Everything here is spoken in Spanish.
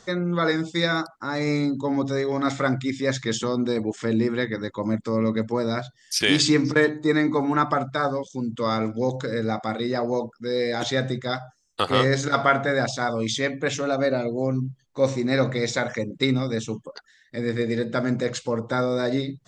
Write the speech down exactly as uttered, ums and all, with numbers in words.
En Valencia hay, como te digo, unas franquicias que son de buffet libre, que de comer todo lo que puedas, Sí, y siempre tienen como un apartado junto al wok, eh, la parrilla wok de asiática, ajá, que es la parte de asado, y siempre suele haber algún cocinero que es argentino, de su, es decir, directamente exportado de allí,